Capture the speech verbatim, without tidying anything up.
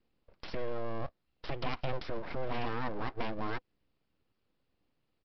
to to get into who they are and what they want.